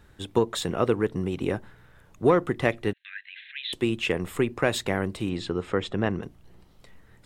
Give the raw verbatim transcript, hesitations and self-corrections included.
books, and other written media were protected by the free speech and free press guarantees of the First Amendment.